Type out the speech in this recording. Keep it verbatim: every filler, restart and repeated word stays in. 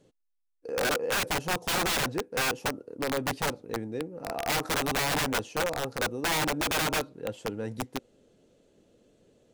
Ee, evet yani şu an konu öğrenci. Ee, şu an normal bekar evindeyim. Ankara'da da ailem yaşıyor. Ankara'da da ailemle beraber yaşıyorum. Yani gittim.